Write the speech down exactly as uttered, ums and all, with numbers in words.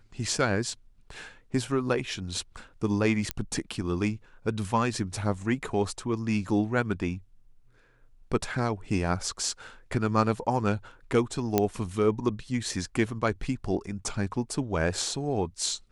He says his relations, the ladies particularly, advise him to have recourse to a legal remedy. But how, he asks, can a man of honour go to law for verbal abuses given by people entitled to wear swords?